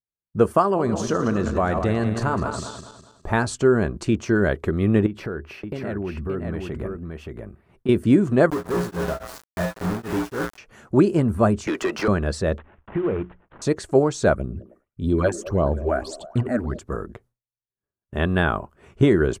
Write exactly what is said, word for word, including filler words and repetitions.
The following sermon is by Dan Thomas, pastor and teacher at Community Church in Edwardsburg, Michigan. If you've never visited us at Community Church, we invite you to join us at two eight six four seven U S twelve West in Edwardsburg. And now, here is